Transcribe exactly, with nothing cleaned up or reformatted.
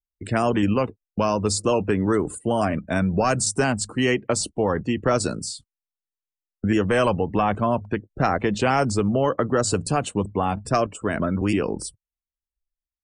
Cloudy look, while the sloping roof line and wide stance create a sporty presence. The available black optic package adds a more aggressive touch with black tail trim and wheels.